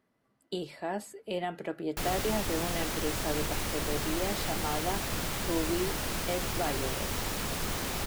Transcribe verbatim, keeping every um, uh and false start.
hijas eran propietarias de una empresa de pastelería llamada Ruby et Violet.